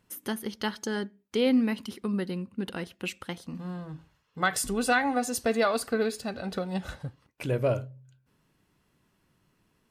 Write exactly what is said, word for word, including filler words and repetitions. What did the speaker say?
dass ich dachte, den möchte ich unbedingt mit euch besprechen. Hm. Magst du sagen, was es bei dir ausgelöst hat, Antonia? Clever.